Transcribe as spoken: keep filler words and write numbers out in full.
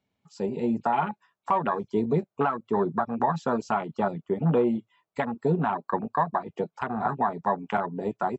sĩ y tá, pháo đội chỉ biết lau chùi băng bó sơ sài chờ chuyển đi. Căn cứ nào cũng có bãi trực thăng ở ngoài vòng rào để tải